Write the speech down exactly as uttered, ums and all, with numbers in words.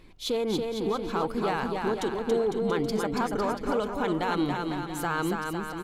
เช่นงดเผาขยะงดจุดธูปหมั่นใช้สภาพรถเพื่อลดควันดำ สาม